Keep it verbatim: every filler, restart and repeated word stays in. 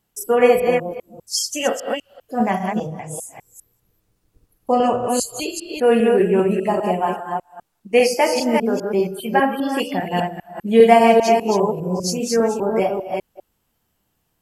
ストレートの父よと流れます。この父という呼びかけは、弟子たちにとって一番身近なユダヤ地方の日常語で、